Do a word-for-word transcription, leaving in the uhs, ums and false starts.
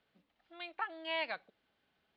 ไม่ตั้งแง่กับ